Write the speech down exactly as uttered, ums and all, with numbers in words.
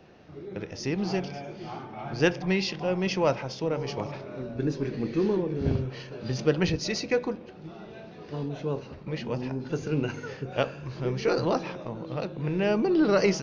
الرئاسية مازالت مازالت ماهيش ماهيش واضحة، الصورة ماهيش واضحة. بالنسبة لكم انتوما ولا بالنسبة للمشهد السياسي ككل؟ مش واضحة. مش واضحة. فسرنا. مش واضحة. من من الرئيس